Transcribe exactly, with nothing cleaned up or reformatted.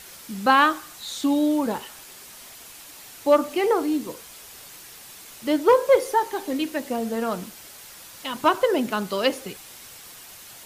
basura. ¿Por qué lo digo? ¿De dónde saca Felipe Calderón? Aparte me encantó este.